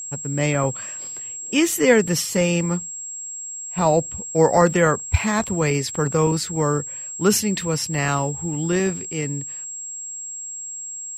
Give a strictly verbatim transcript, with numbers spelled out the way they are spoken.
at the Mayo. Is there the same help, or are there pathways for those who are listening to us now who live in